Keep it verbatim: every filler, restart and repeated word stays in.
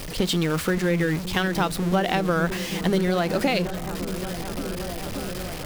kitchen, your refrigerator, your countertops, whatever, and then you're like, okay,